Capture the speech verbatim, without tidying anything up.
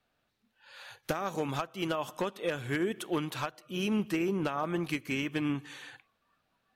Darum hat ihn auch Gott erhöht und hat ihm den Namen gegeben,